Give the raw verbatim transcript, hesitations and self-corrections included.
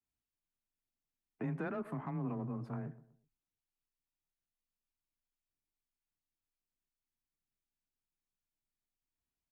انت ايه رايك في محمد رمضان صحيح؟